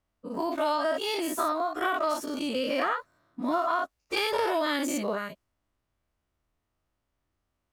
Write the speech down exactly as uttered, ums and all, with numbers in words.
को प्रगति अनि समग्र प्रस्तुति देखेर म अत्यन्त रोमाञ्चित भएँ।